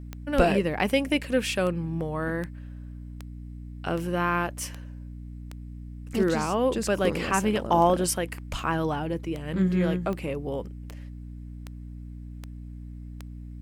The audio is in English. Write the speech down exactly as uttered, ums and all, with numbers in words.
I don't know but, either. I think they could have shown more of that throughout, just, just but like having it all bit. just like pile out at the end, mm-hmm. you're like, okay, well,